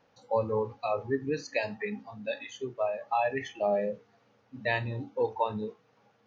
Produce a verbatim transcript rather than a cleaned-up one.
Followed a vigorous campaign on the issue by Irish lawyer Daniel O'Connell.